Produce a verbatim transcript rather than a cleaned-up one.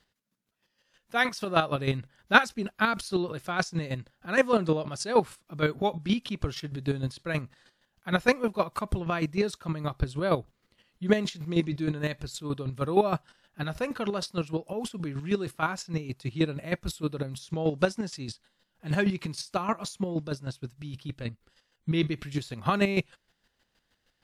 Thanks for that, Lorraine. That's been absolutely fascinating, and I've learned a lot myself about what beekeepers should be doing in spring. And I think we've got a couple of ideas coming up as well. You mentioned maybe doing an episode on Varroa, and I think our listeners will also be really fascinated to hear an episode around small businesses and how you can start a small business with beekeeping, maybe producing honey,